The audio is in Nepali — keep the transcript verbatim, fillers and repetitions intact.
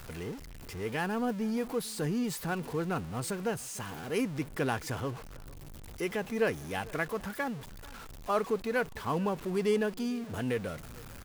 ठेगानामा दिइएको सही स्थान खोज्न नसक्दा साह्रै दिक्क लाग्छ हौ। एकातिर यात्राको थकान, अर्कोतिर ठाउँमा पुगिँदैन कि भन्ने डर।